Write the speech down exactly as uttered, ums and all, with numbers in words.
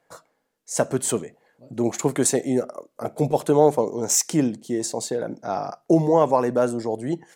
ça peut te sauver. Donc je trouve que c'est une, un comportement, enfin un skill qui est essentiel à, à au moins avoir les bases aujourd'hui